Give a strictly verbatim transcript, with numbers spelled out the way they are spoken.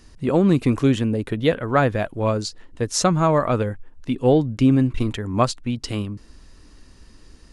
The only conclusion they could yet arrive at was that somehow or other the old demon painter must be tamed.